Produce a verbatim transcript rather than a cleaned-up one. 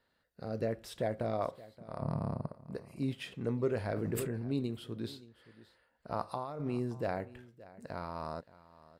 uh, that stata, uh, each number have a different meaning. So this uh, R means that uh,